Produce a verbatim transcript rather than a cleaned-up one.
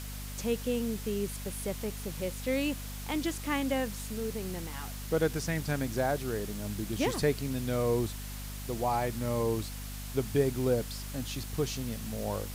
taking these specifics of history and just kind of smoothing them out. But at the same time exaggerating them, because yeah. she's taking the nose, the wide nose, the big lips, and she's pushing it more.